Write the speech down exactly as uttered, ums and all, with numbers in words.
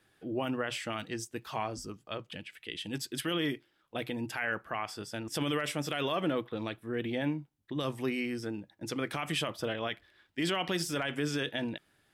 one restaurant is the cause of, of gentrification. It's it's really like an entire process. And some of the restaurants that I love in Oakland, like Viridian, Lovely's, and, and some of the coffee shops that I like, these are all places that I visit. And